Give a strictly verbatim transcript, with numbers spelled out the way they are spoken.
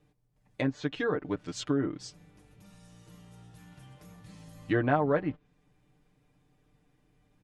and secure it with the screws. You're now ready